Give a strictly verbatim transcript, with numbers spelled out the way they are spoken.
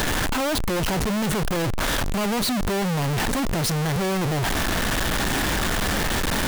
I was brought up in Liverpool, but I wasn't born then. That doesn't matter either.